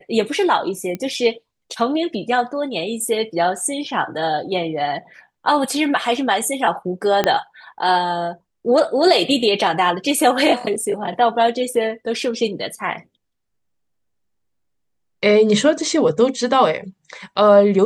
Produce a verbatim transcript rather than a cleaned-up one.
也不是老一些，就是成名比较多年一些比较欣赏的演员啊，我其实蛮还是蛮欣赏胡歌的。呃，吴吴磊弟弟也长大了，这些我也很喜欢，但我不知道这些都是不是你的菜。哎，你说这些我都知道哎，呃，刘